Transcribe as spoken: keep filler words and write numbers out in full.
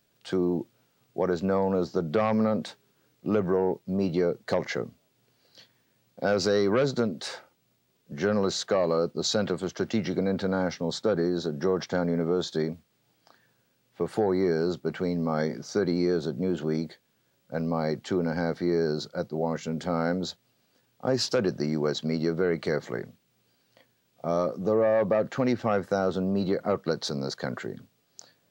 to what is known as the dominant liberal media culture. As a resident journalist scholar at the Center for Strategic and International Studies at Georgetown University for four years, between my thirty years at Newsweek and my two and a half years at the Washington Times, I studied the U S media very carefully. Uh, there are about twenty-five thousand media outlets in this country.